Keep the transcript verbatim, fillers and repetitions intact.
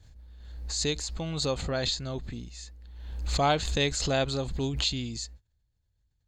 six spoons of fresh snow peas, five thick slabs of blue cheese,